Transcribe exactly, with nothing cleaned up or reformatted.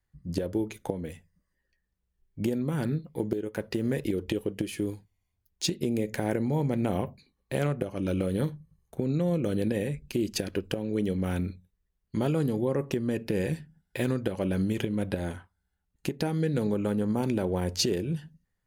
jabu ki kome. Gin man obedo ka time i otiko ducu, ci inge kare mo manok en odoko lalonyo kun nongo lonyone ki cato tong winyo man, ma lonyo woto ki mede en odoko lamiti mada. Ki tam me nongo lonyo man lawang acel